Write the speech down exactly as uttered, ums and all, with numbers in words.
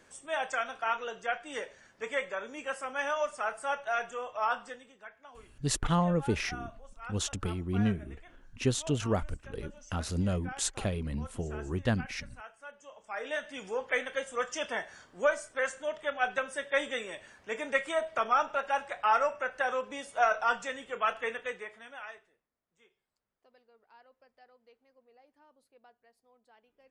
उसमें अचानक आग लग जाती है। देखिए गर्मी का समय है और साथ साथ जो आगजनी की घटना हुई। This power of issue was to be renewed just as rapidly as the notes came in for redemption. फाइलें थी वो कहीं ना कहीं सुरक्षित हैं, वो इस प्रेस नोट के माध्यम से कही गई हैं। लेकिन देखिए तमाम प्रकार के आरोप प्रत्यारोप भी आगजनी के बाद कहीं ना कहीं देखने में आए थे। जी तो बिल्कुल आरोप प्रत्यारोप देखने को मिला ही था। अब उसके बाद प्रेस नोट जारी कर